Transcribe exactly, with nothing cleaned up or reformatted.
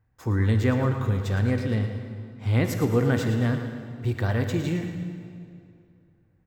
फुडलें जेवण खंयच्यान येतलें हेंच खबर नाशिल्ल्यान भिकाऱ्याची जीण.